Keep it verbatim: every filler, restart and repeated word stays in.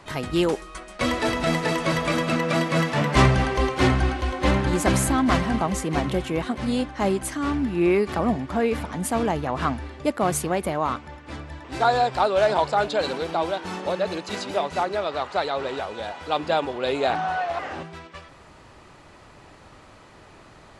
提要：二十三萬香港市民着住黑衣係參與九龍區反修例遊行。一個示威者話：而家咧搞到咧學生出嚟同佢鬥咧，我哋一定要支持啲學生，因為個學生係有理由嘅，林鄭係無理嘅。